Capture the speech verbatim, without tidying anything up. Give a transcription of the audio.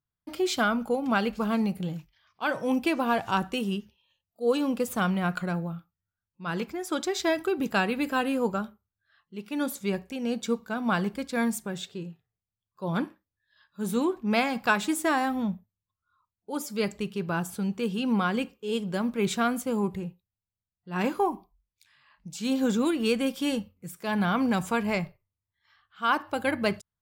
कि शाम को मालिक बाहर निकले और उनके बाहर आते ही कोई उनके सामने आ खड़ा हुआ। मालिक ने सोचा शायद कोई भिखारी भिखारी होगा, लेकिन उस व्यक्ति ने झुककर मालिक के चरण स्पर्श किए। कौन? हुजूर, मैं काशी से आया हूँ। उस व्यक्ति की बात सुनते ही मालिक एकदम परेशान से हो उठे। लाए हो? जी हुजूर, ये देखिए, इसका नाम नफ़र है। हाथ पकड़ बच्चे